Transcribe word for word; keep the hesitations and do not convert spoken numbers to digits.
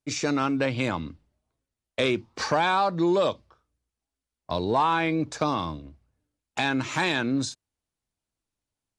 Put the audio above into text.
unto him, a proud look, a lying tongue, and hands